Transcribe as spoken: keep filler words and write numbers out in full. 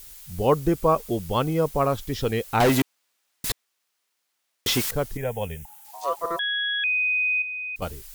বড়ডেপা ও বানিয়াপাড়া স্টেশনে আয়োজিত শিক্ষার্থীরা বলেন পারে।